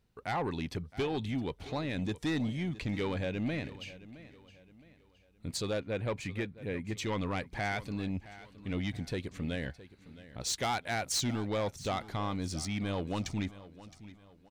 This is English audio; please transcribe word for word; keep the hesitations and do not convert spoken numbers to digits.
hourly to build you a plan that then you can go ahead and manage. And so that, that helps you get uh, get you on the right path, and then you know you can take it from there. Uh, Scott at Sooner Wealth dot com is his email. one twenty